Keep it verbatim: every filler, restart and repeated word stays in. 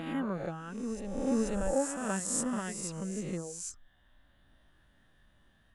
hammer using, using my eyes from the hills.